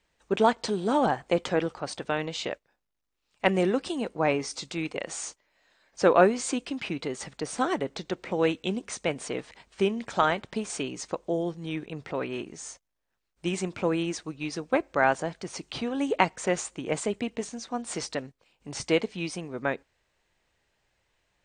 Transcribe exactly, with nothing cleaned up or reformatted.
would like to lower their total cost of ownership. And they're looking at ways to do this. So O C Computers have decided to deploy inexpensive, thin client P Cs for all new employees. These employees will use a web browser to securely access the S A P Business One system instead of using remote